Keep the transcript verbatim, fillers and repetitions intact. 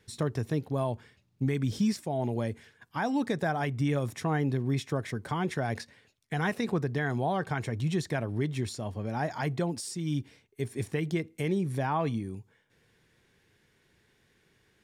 start to think, well, maybe he's fallen away. I look at that idea of trying to restructure contracts, and I think with the Darren Waller contract, you just got to rid yourself of it. I, I don't see if if they get any value